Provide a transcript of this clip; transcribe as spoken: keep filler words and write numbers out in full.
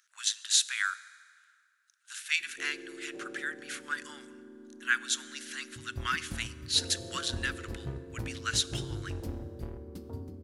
was in despair. The fate of Agnew had prepared me for my own, and I was only thankful that my fate, since it was inevitable, would be less appalling.